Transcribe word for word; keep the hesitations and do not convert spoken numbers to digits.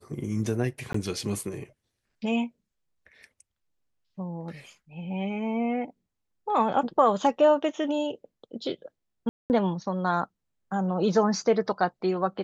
いいんじゃないって感じはしますね。ね。そうですね。まあ、あとはお酒は別に、うちでもそんな、あの、依存してるとかっていうわけ